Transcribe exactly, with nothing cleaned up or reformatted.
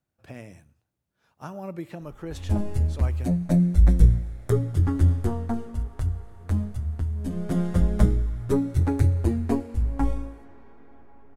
pain. I want to become a Christian so I can...